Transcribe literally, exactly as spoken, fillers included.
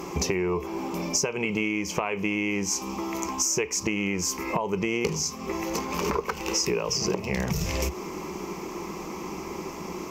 to seventy Ds, five Ds, six Ds, all the Ds. Let's see what else is in here.